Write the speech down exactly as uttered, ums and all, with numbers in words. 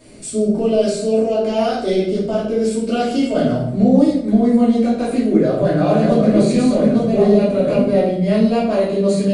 su cola de zorro acá, eh, que es parte de su traje. Bueno, muy, muy bonita esta figura. Bueno, ahora a continuación voy a tratar de alinearla para que no se me